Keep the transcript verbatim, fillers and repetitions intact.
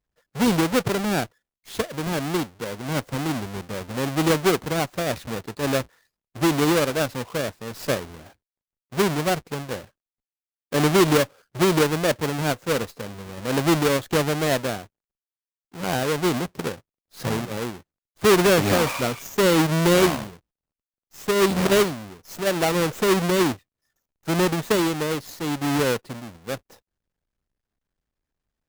Vill jag gå på den här, den här middagen, den här familjemiddagen, eller vill jag gå på det här affärsmötet, eller vill jag göra det som chefen säger? Vill jag verkligen det? Eller vill jag, vill jag vara med på den här föreställningen, eller vill jag, ska jag vara med där? Nej, jag vill inte det. Säg nej. Får du den känslan? Ja. Säg nej. Säg nej. Snälla någon, säg nej. För när du säger nej, säger du ja till livet.